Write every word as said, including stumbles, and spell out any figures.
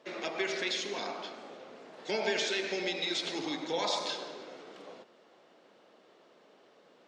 aperfeiçoado. Conversei com o ministro Rui Costa,